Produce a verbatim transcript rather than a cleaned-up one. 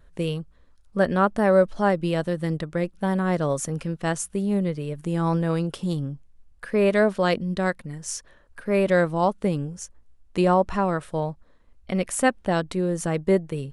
thee. Let not thy reply be other than to break thine idols and confess the unity of the all-knowing King, Creator of light and darkness, Creator of all things, the all-powerful, and except thou do as I bid thee,